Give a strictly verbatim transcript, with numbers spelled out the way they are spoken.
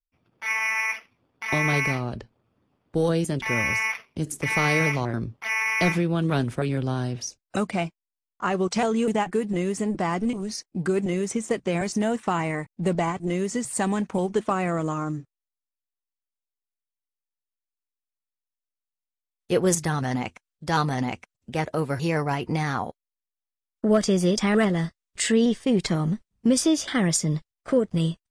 Oh my god. Boys and girls, it's the fire alarm. Everyone run for your lives. Okay. I will tell you that good news and bad news. Good news is that there's no fire. The bad news is someone pulled the fire alarm. It was Dominic. Dominic, get over here right now. What is it, Arella? Tree Futom, Missus Harrison, Courtney,